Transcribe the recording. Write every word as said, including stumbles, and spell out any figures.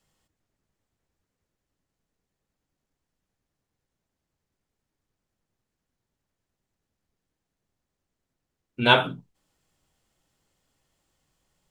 Na,